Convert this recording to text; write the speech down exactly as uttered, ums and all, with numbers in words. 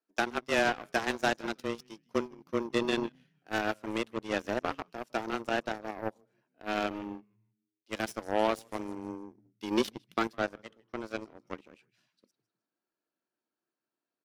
Dann habt ihr auf der einen Seite natürlich die Kunden, Kundinnen äh, von Metro, die ihr selber habt, auf der anderen Seite aber auch ähm, die Restaurants, von, die nicht zwangsweise Metro-Kunde sind, obwohl ich euch